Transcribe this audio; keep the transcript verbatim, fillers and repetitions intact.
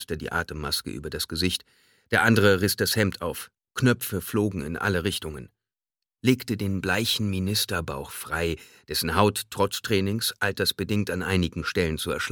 er die Atemmaske über das Gesicht, der andere riss das Hemd auf, Knöpfe flogen in alle Richtungen, legte den bleichen Ministerbauch frei, dessen Haut trotz Trainings altersbedingt an einigen Stellen zu erschlagen